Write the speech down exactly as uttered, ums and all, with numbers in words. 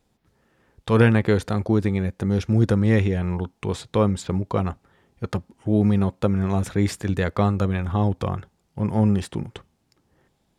Todennäköistä on kuitenkin, että myös muita miehiä on ollut tuossa toimessa mukana, jotta ruumiin ottaminen alas ristiltä ja kantaminen hautaan on onnistunut.